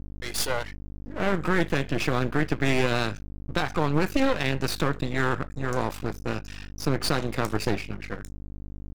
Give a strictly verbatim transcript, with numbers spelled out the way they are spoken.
Hey, sir. Uh, great, thank you, Sean. Great to be uh, back on with you and to start the year year off with uh, some exciting conversation, I'm sure.